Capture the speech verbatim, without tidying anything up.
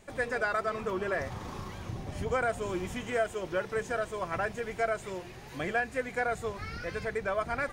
त्यांच्या दारात आणून ठेवलेला आहे। शुगर असो, ईसीजी असो, ब्लड प्रेशर असो, हाडांचे विकार असो, महिलांचे विकार असो, याच्यासाठी दवाखानाच